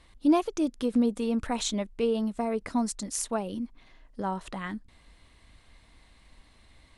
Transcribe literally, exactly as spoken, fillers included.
"You never did give me the impression of being a very constant swain," laughed Anne.